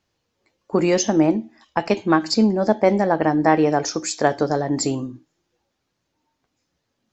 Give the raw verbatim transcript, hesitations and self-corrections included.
Curiosament, aquest màxim no depèn de la grandària del substrat o de l'enzim.